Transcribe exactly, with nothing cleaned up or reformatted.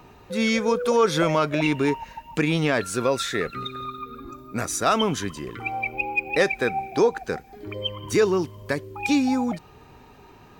его тоже могли бы принять за волшебника. На самом же деле этот доктор делал такие удивительные